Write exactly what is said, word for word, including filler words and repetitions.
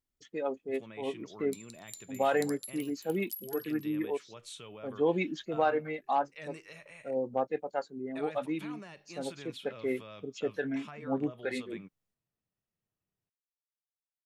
उसके अवशेष और inflammation or उसके immune बारे activation or में की any गई सभी organ गतिविधि और damage whatsoever. जो भी इसके बारे Um, में आज and तक the- अ, बातें पता चली हैं वो and I अभी भी found that संरक्षित incidents करके of, uh, of कुरुक्षेत्र में higher मौजूद levels करी of गई।